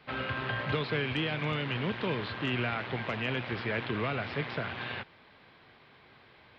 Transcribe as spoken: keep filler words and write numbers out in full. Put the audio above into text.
doce del día, nueve minutos, y la Compañía de Electricidad de Tuluá, la SECSA,